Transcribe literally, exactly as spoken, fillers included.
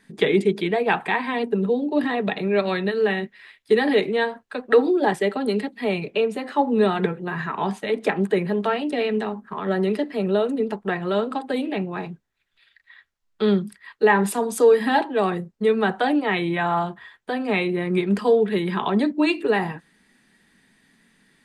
Chị thì chị đã gặp cả hai tình huống của hai bạn rồi, nên là chị nói thiệt nha, có đúng là sẽ có những khách hàng em sẽ không ngờ được là họ sẽ chậm tiền thanh toán cho em đâu. Họ là những khách hàng lớn, những tập đoàn lớn có tiếng đàng hoàng. Ừ, làm xong xuôi hết rồi nhưng mà tới ngày ờ, tới ngày ờ, nghiệm thu thì họ nhất quyết là